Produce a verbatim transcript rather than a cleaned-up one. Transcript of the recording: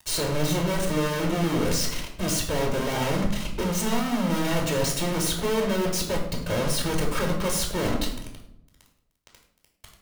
So Elizabeth Lloyd Lewis, he spelled aloud, examining the address through the square-bowed spectacles with a critical squint.